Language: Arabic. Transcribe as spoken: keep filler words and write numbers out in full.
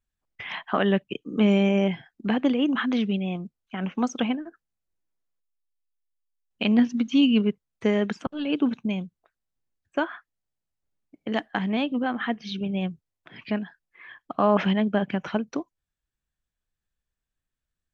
هقول لك. آه بعد العيد محدش بينام، يعني في مصر هنا الناس بتيجي بت بتصلي العيد وبتنام. صح. لا هناك بقى محدش بينام. كان اه فهناك بقى كانت خالته.